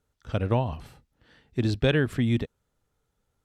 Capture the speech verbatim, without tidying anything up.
cut it off. It is better for you to